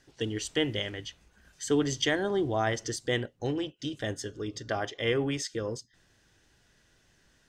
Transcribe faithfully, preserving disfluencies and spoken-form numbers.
than your spin damage, so it is generally wise to spin only defensively to dodge AoE skills